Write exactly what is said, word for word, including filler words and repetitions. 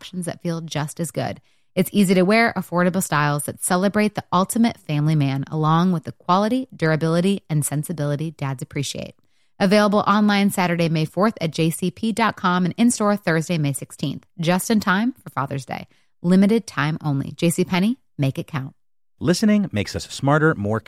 options that feel just as good. It's easy to wear, affordable styles that celebrate the ultimate family man, along with the quality, durability, and sensibility dads appreciate. Available online Saturday, May fourth at j c p dot com and in-store Thursday, May sixteenth, just in time for Father's Day. Limited time only. JCPenney, make it count. Listening makes us smarter, more